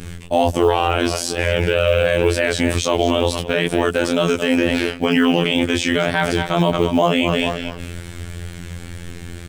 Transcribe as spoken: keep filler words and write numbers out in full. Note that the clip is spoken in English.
authorized and, uh, and was asking for supplementals to pay for it. That's another thing that when you're looking at this, you're going to have to come up with money.